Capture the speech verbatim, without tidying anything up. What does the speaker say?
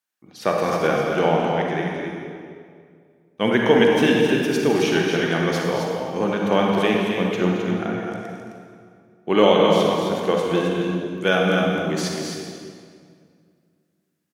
satt hans vän Jan och Grind. De hade kommit tidigt till Storkyrkan i Gamla stan och hunnit ta en drink på en krogen här. Och lagade oss ett glas vin, vännen och whisky.